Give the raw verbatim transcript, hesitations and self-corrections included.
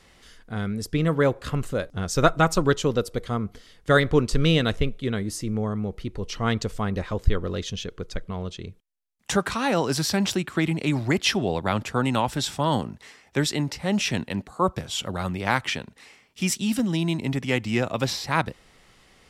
Um, it's been a real comfort. Uh, so that that's a ritual that's become very important to me. And I think, you know, you see more and more people trying to find a healthier relationship with technology. Turkile is essentially creating a ritual around turning off his phone. There's intention and purpose around the action. He's even leaning into the idea of a Sabbath.